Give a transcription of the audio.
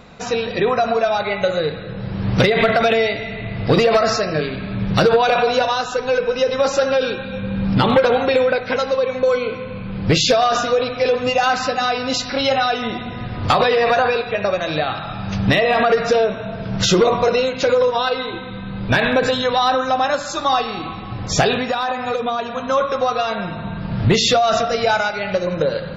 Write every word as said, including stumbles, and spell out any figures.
രൂഢമൂലമാകേണ്ടത്. പ്രിയപ്പെട്ടവരെ, പുതിയ വർഷങ്ങൾ, അതുപോലെ പുതിയ മാസങ്ങൾ, പുതിയ ദിവസങ്ങൾ നമ്മുടെ മുമ്പിലൂടെ കടന്നു വരുമ്പോൾ വിശ്വാസി ഒരിക്കലും നിരാശനായി നിഷ്ക്രിയനായി അവയെ വരവേൽക്കേണ്ടവനല്ല. നേരെ മറിച്ച് ശുഭപ്രതീക്ഷകളുമായി, നന്മ ചെയ്യുവാനുള്ള മനസ്സുമായി, സൽവിചാരങ്ങളുമായി മുന്നോട്ടു പോകാൻ വിശ്വാസി തയ്യാറാകേണ്ടതുണ്ട്.